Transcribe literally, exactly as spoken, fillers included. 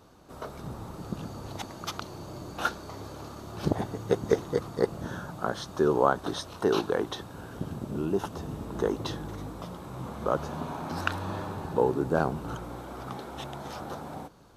I still like this tailgate, lift gate, but bolted down.